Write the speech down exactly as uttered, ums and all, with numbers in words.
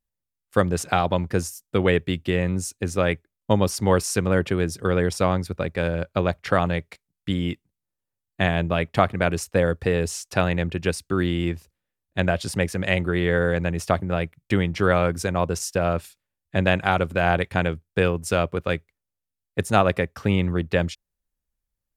from this album, because the way it begins is like almost more similar to his earlier songs with like a electronic beat and like talking about his therapist telling him to just breathe, and that just makes him angrier. And then he's talking to like doing drugs and all this stuff. And then out of that, it kind of builds up with like, it's not like a clean redemption.